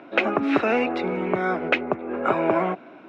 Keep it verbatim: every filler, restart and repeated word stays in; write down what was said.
Nothing fake to you now. I want